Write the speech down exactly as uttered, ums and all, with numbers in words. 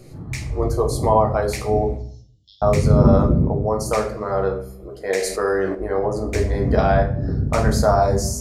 Went to a smaller high school. I was a, a one-star coming out of Mechanicsburg, and you know, wasn't a big name guy, undersized.